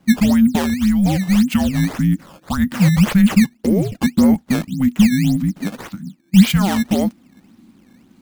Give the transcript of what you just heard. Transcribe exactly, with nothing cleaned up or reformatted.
Joined by Below Geography, where conversation all about that wicked movie. We share our thoughts